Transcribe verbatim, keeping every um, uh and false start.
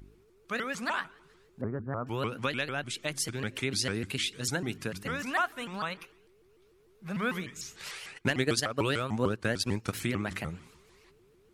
But it was not. Vagy legalábbis egyszerűen képzeljük, és ez nem így történt. It was nothing like the movies. Nem igazából olyan volt ez, mint a filmeken.